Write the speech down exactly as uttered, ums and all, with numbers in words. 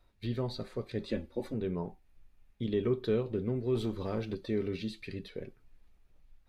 Vivant sa foi chrétienne profondément, il est l'auteur de nombreux ouvrages de théologie spirituelle.